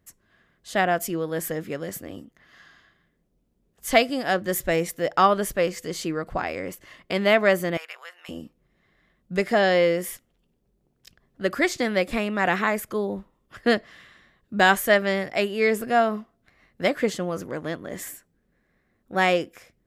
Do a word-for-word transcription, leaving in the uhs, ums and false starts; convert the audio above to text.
Shout out to you, Alyssa, if you're listening. Taking up the space, that all the space that she requires. And that resonated with me. Because the Christian that came out of high school about seven, eight years ago, that Christian was relentless. Like,